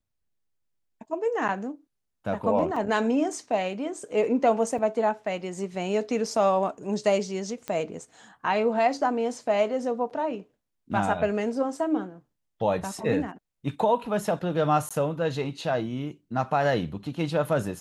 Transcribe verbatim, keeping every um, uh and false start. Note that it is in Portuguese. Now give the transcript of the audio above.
Tá combinado. Tá Tá com- ó, combinado. Nas minhas férias, eu- então você vai tirar férias e vem, eu tiro só uns dez dias de férias. Aí o resto das minhas férias eu vou para aí. Passar ah, pelo menos uma semana. pode Tá ser. combinado. E qual que vai ser a programação da gente aí na Paraíba? O que que a gente vai fazer?